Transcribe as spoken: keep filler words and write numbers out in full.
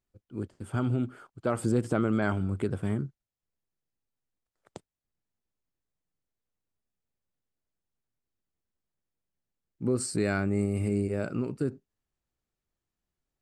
وتفهمهم وتعرف ازاي تتعامل معاهم وكده، فاهم؟ بص يعني هي نقطة